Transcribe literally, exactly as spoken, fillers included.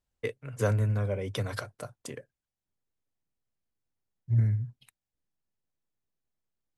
で、残念ながら行けなかったっていう。うん。